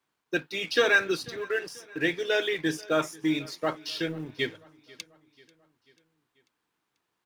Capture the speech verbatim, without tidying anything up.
The teacher and the students regularly discuss the instruction given.